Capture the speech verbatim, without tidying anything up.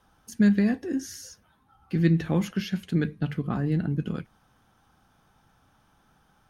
nichts mehr wert ist, gewinnen Tauschgeschäfte mit Naturalien an Bedeutung.